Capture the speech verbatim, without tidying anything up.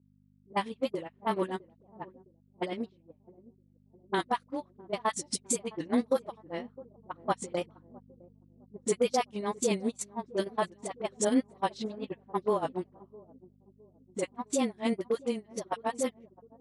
L'arrivée de la flamme olympique à Paris, à la mi-juillet. Un parcours qui verra se succéder de nombreux porteurs, parfois célèbres. C'est déjà qu'une ancienne Miss France donnera de sa personne pour acheminer le flambeau à bon port. Cette ancienne reine de beauté ne sera pas seule.